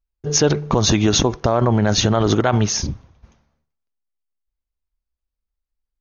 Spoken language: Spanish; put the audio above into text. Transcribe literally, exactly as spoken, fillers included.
Setzer consiguió su octava nominación a los Grammys.